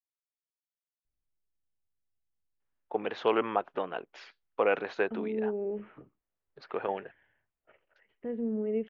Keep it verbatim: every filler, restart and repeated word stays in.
Comer solo en McDonald's por el resto de tu vida. Uh, Escoge una. Esta es muy